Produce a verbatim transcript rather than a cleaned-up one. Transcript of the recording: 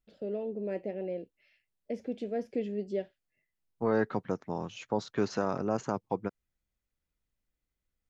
notre langue maternelle. Est-ce que tu vois ce que je veux dire? Ouais, complètement. Je pense que ça, là, c'est un problème.